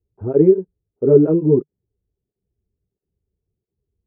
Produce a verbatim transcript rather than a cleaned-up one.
हरिण र लङ्गुर।